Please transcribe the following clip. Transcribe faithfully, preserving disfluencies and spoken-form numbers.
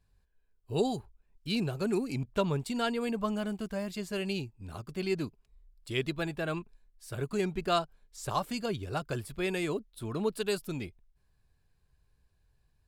ఓ! ఈ నగను ఇంత మంచి నాణ్యమైన బంగారంతో తయారు చేసారని నాకు తెలియదు. చేతి పనితనం, సరకు ఎంపిక సాఫీగా ఎలా కలిసిపోయినాయో చూడముచ్చటేస్తుంది.